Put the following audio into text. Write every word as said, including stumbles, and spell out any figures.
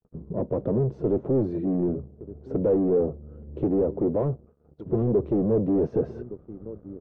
apartament, să refuzi să dai chiria cuiva, spunând ok, no D S S.